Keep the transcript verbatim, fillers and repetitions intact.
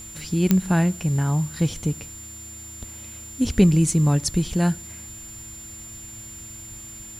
Auf jeden Fall genau richtig. Ich bin Lisi Molzbichler.